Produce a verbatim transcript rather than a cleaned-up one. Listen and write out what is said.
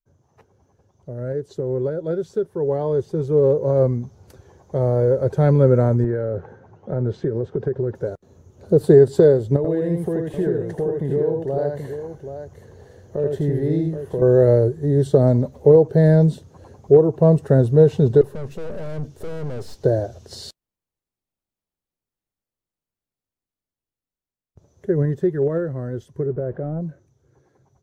All right, so let, let it sit for a while. It says uh, um, uh, a time limit on the uh, on the seal. Let's go take a look at that. Let's see. It says no, no waiting for a cure. Torque and Go black, black R T V for uh, use on oil pans, water pumps, transmissions, differential, and thermostats. Okay, when you take your wire harness to put it back on,